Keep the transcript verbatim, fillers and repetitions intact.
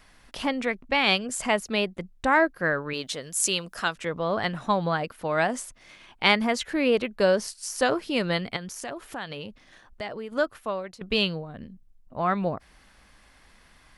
Kendrick Banks has made the darker regions seem comfortable and homelike for us, and has created ghosts so human and so funny that we look forward to being one, or more.